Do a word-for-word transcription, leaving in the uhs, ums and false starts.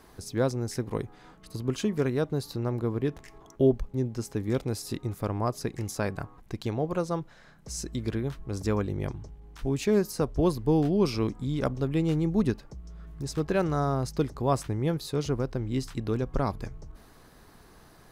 связанные с игрой, что с большой вероятностью нам говорит об недостоверности информации инсайда. Таким образом, с игры сделали мем. Получается, пост был ложью и обновления не будет. Несмотря на столь классный мем, все же в этом есть и доля правды.